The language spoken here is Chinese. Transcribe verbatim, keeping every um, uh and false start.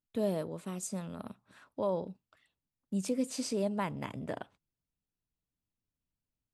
对，我发现了。哦，你这个其实也蛮难的。